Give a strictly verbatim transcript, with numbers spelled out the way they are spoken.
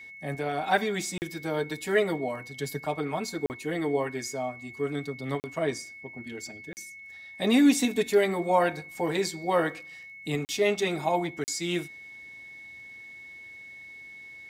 And uh, Avi received the, the Turing Award just a couple months ago. Turing Award is uh, the equivalent of the Nobel Prize for computer scientists. And he received the Turing Award for his work in changing how we perceive